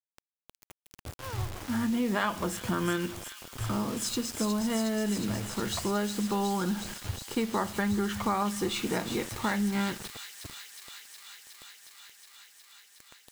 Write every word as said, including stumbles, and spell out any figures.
I knew that was coming. So let's just go ahead and make her soluble and keep our fingers crossed that she doesn't get pregnant.